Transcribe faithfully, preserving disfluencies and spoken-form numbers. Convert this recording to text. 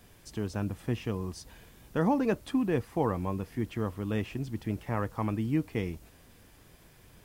ministers and officials. They're holding a two-day forum on the future of relations between CARICOM and the U K.